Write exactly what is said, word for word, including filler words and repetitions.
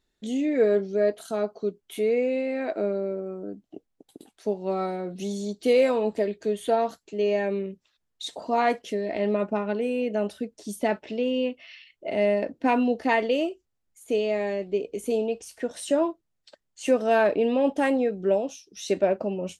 Dis, elle veut être à côté euh, pour euh, visiter en quelque sorte les. Euh, je crois qu'elle m'a parlé d'un truc qui s'appelait euh, Pamukkale. C'est euh, des- c'est une excursion sur euh, une montagne blanche. Je sais pas comment je